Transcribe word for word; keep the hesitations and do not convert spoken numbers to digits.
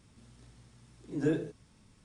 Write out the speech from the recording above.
ഇത്